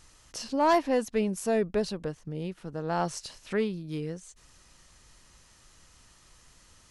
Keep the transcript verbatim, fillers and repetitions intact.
Life has been so bitter with me for the last three years.